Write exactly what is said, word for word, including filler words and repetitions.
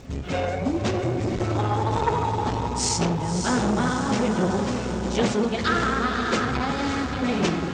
Sitting by my window, just looking out.